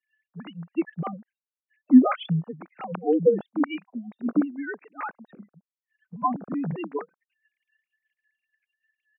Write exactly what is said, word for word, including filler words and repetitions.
Within six months, the Russians had become almost the equals of the American architects, among whom they worked.